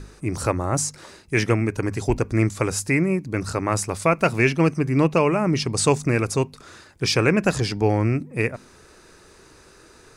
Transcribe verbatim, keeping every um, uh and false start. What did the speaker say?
עם חמאס, יש גם את המתיחות הפנים פלסטינית בין חמאס לפתח, ויש גם את מדינות העולם, מי שבסוף נאלצות לשלם את החשבון.